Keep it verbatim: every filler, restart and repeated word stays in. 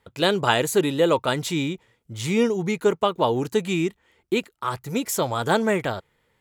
तळांतल्यान भायर सरिल्ल्या लोकांची जीण उबी करपाक वावुरतकीर एक आत्मीक समादान मेळटा.